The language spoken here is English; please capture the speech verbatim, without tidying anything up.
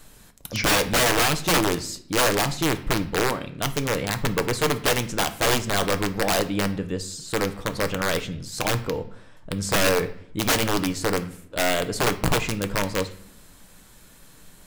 But yeah, last year was yeah, last year was pretty boring. Nothing really happened, but we're sort of getting to that phase now where we're right at the end of this sort of console generation cycle, and so you're getting all these sort of uh, they're sort of pushing the consoles